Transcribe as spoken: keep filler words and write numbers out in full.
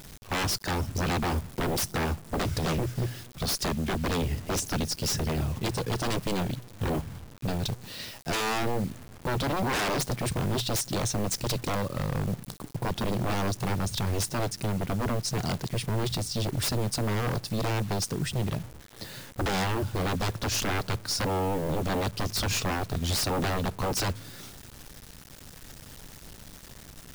láska, zrada, pomsta, bitvy. Prostě dobrý historický seriál. Je to, je to napínavý. No, dobře. Um, kulturní událost, teď už máme štěstí, já jsem vždycky říkal um, kulturní událost, která nás třeba historicky nebo do budoucna, ale teď už máme štěstí, že už se něco málo otvírá, byl jste už někde? No, nebo jak to šlo, tak jsem byl taky, co šlo, takže jsem byl dokonce